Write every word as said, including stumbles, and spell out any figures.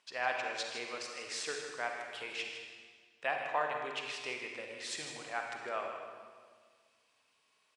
address gave us a certain gratification. That part in which he stated that he soon would have to go.